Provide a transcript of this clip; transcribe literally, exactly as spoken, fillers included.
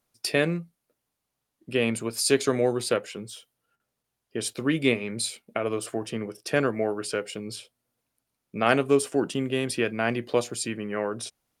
ten games with six or more receptions. He has three games out of those fourteen with ten or more receptions. Nine of those fourteen games, he had ninety-plus receiving yards.